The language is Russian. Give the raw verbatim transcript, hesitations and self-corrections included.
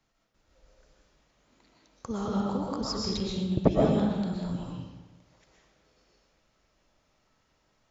Клава Кока «Забери меня пьяную домой».